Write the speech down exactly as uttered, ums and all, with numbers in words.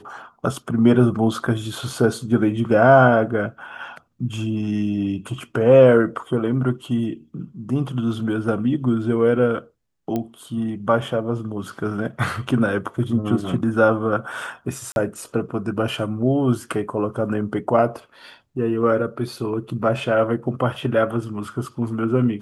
as primeiras músicas de sucesso de Lady Gaga, de Katy Perry, porque eu lembro que dentro dos meus amigos eu era o que baixava as músicas, né? Que na época a gente Uhum. utilizava esses sites para poder baixar música e colocar no M P quatro. E aí eu era a pessoa que baixava e compartilhava as músicas com os meus amigos.